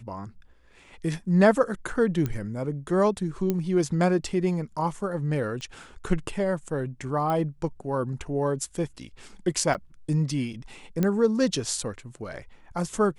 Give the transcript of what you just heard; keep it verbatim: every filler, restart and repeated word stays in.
bomb. It never occurred to him that a girl to whom he was meditating an offer of marriage could care for a dried bookworm towards fifty, except, indeed, in a religious sort of way. As for